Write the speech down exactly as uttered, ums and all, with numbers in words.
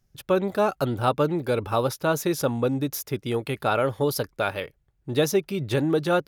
बचपन का अंधापन गर्भावस्था से संबंधित स्थितियों के कारण हो सकता है, जैसे कि जन्मजात